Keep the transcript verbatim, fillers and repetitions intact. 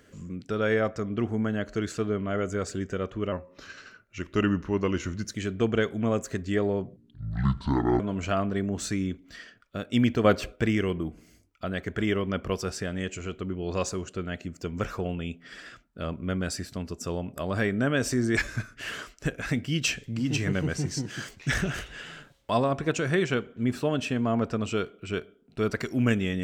Teda ja ten druh umenia, ktorý sledujem najviac, je asi literatúra. Že ktorí by povedali, že vždycky, že dobré umelecké dielo v literárnom žánri musí imitovať prírodu a nejaké prírodné procesy a niečo, že to by bol zase už ten nejaký ten vrcholný Nemesis v tomto celom. Ale hej, Nemesis je... Gíč, Gíč je Nemesis. Ale napríklad, čo hej, že my v slovenčine máme ten, že, že to je také umenie,